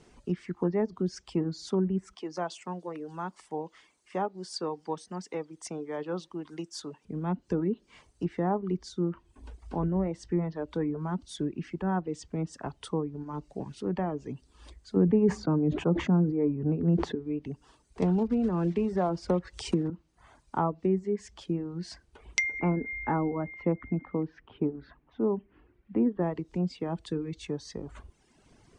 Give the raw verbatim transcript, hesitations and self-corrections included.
If you possess good skills, solid skills, are strong one, you mark four. If you have good self but not everything, you are just good little, you mark three. If you have little or no experience at all, you mark two. If you don't have experience at all, you mark one. So that's it. So these some instructions here you need to read it. Then moving on, these are soft skills, our basic skills, and our technical skills. So these are the things you have to reach yourself.